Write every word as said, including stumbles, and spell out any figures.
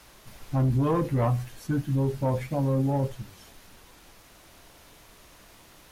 And low draft suitable for shallow waters.